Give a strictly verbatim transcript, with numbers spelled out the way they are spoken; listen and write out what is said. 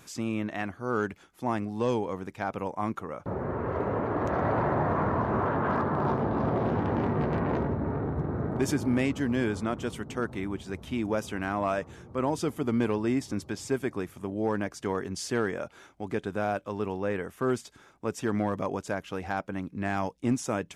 seen and heard flying low over the capital, Ankara. This is major news, not just for Turkey, which is a key Western ally, but also for the Middle East and specifically for the war next door in Syria. We'll get to that a little later. First, let's hear more about what's actually happening now inside